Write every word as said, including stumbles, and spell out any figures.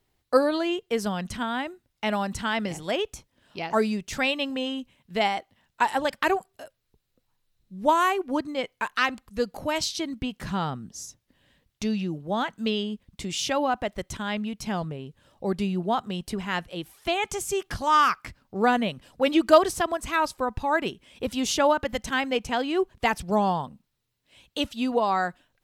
early is on time and on time yes. is late? Yes. Are you training me that I, I like, I don't, uh, why wouldn't it, I, I'm, the question becomes, do you want me to show up at the time you tell me, or do you want me to have a fantasy clock running? When you go to someone's house for a party, if you show up at the time they tell you, that's wrong. If you are